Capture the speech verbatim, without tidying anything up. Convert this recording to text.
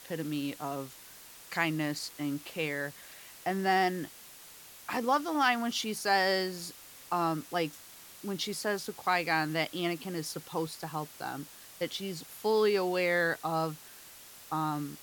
epitome of kindness and care. And then I love the line when she says, um, like, when she says to Qui-Gon that Anakin is supposed to help them, that she's fully aware of um,